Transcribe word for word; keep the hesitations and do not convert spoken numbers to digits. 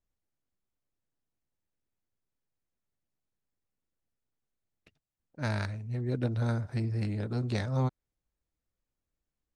À, theo gia đình ha, thì thì đơn giản thôi.